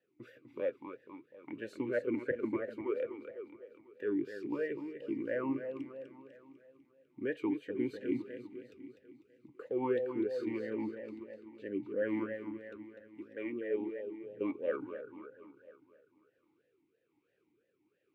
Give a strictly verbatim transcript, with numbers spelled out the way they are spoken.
I'm just so happy to think about Darius Slay, Keenan Allen, Mitchell Trubisky, McCoy, Cunningham, Jimmy Graham, Emmanuel Butler.